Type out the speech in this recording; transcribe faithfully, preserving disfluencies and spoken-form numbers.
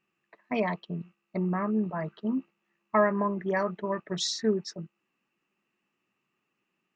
Kayaking and mountain biking are among the outdoor pursuits of